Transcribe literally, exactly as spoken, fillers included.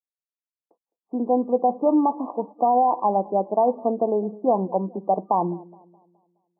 Su interpretación más ajustada a la teatral fue en televisión con Peter Pan.